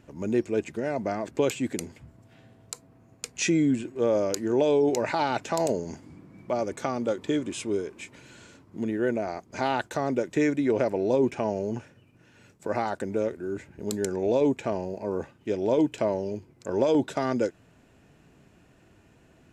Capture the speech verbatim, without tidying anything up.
manipulate your ground balance. Plus you can choose uh, your low or high tone by the conductivity switch. When you're in a high conductivity, you'll have a low tone for high conductors, and when you're in a low tone or yeah, low tone or low conduct